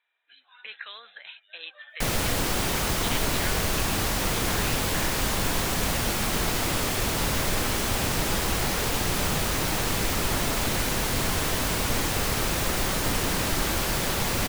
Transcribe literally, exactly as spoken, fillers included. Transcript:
Pickles ate